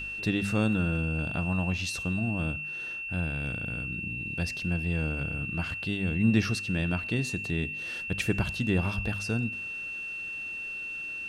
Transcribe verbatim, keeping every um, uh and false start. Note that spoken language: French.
Téléphone euh, avant l'enregistrement, euh, euh, bah, ce qui m'avait euh, marqué, une des choses qui m'avait marqué, c'était bah, tu fais partie des rares personnes